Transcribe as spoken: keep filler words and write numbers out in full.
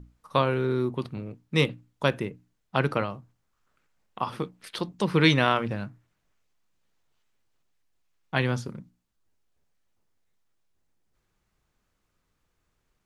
かることもね、こうやってあるから、あ、ふ、ちょっと古いな、みたいな、ありますよね。